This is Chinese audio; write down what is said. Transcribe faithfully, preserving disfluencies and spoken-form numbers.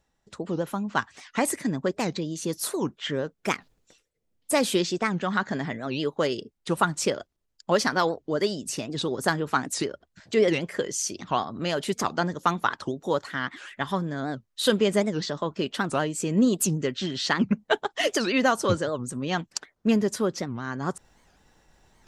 图谱的方法，孩子可能会带着一些挫折感，在学习当中他可能很容易会就放弃了。我想到我的以前就是我这样就放弃了，就有点可惜、哦、没有去找到那个方法突破它，然后呢顺便在那个时候可以创造一些逆境的智商就是遇到挫折我们怎么样面对挫折嘛，然后